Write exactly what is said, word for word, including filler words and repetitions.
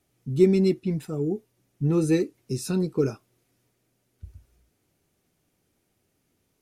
Guéméné-Pimpfao, Nozay et Saint-Nicolas.